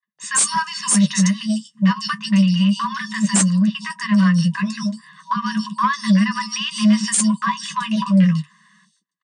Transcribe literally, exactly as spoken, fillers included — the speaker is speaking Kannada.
ಸಂಭಾವಿಸುವಷ್ಟರಲ್ಲಿ ದಂಪತಿಗಳಿಗೆ ಅಮೃತಸರವು ಹಿತಕರವಾಗಿ ಕಂಡು ಅವರು ಆ ನಗರವನ್ನೇ ನೆಲೆಸಲು ಆಯ್ಕೆ ಮಾಡಿಕೊಂಡರು.